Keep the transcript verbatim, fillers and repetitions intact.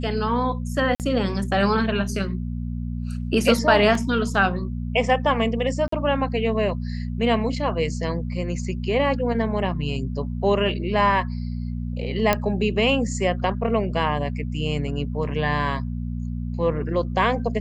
que no se deciden a estar en una relación y sus Eso, parejas no lo saben. exactamente, mira, ese es otro problema que yo veo. Mira, muchas veces, aunque ni siquiera hay un enamoramiento, por la, eh, la convivencia tan prolongada que tienen y por la, por lo tanto que